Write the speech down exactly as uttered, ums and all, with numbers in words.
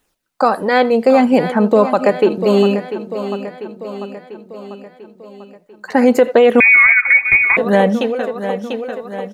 ก่อนหน้านี้ก็ยังเห็นทำตัวปกติดี ใครจะไปรู้แบบนั้น